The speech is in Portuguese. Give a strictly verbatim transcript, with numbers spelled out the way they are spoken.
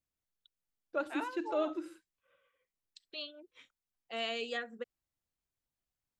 Tu assiste ah, todos? Sim. É, e às vezes